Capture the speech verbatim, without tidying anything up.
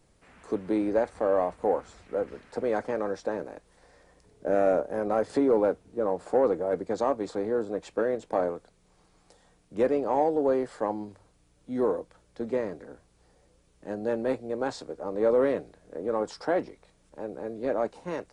could be that far off course. That, to me, I can't understand that. Uh, and I feel that, you know, for the guy, because obviously here's an experienced pilot getting all the way from Europe to Gander and then making a mess of it on the other end. You know, it's tragic. And, and yet I can't